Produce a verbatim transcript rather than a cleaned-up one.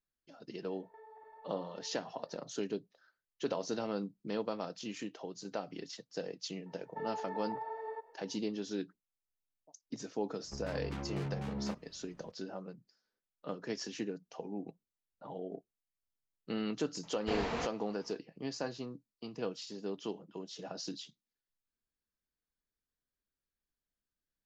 也都呃下滑，这样，所以就就导致他们没有办法继续投资大笔的钱在晶圆代工。那反观台积电就是一直 focus 在晶圆代工上面，所以导致他们呃可以持续的投入，然后嗯就只专业专攻在这里，因为三星、Intel 其实都做很多其他事情。